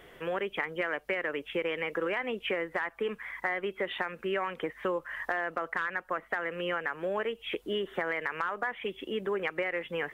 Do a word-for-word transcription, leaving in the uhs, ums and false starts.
Murić Anđele Perović, Irene Grujanić, zatim vice šampionke su Balkana postale Miona Murić i Helena Malbašić i Dunja Berežni